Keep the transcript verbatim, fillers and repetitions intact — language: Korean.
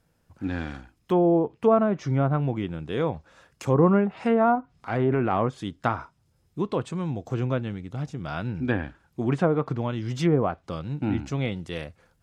네. 또, 또 하나의 중요한 항목이 있는데요. 결혼을 해야 아이를 낳을 수 있다. 이것도 어쩌면 뭐 고정관념이기도 하지만 네. 우리 사회가 그동안에 유지해왔던 음. 일종의 이제